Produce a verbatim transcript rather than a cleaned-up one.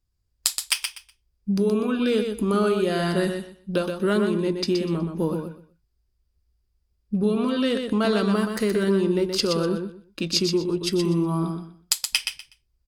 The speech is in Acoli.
Bur mulik ma oyare dok rangine tye mapol. Bur mulik ma lamake rangine col kicibo ocung ngom.